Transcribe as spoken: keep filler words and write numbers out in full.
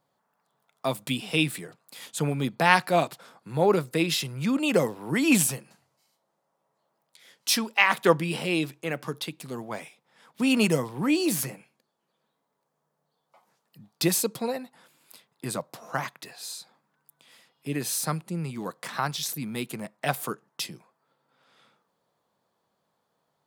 of behavior. So when we back up motivation, you need a reason to act or behave in a particular way. We need a reason. Discipline is a practice. It is something that you are consciously making an effort to.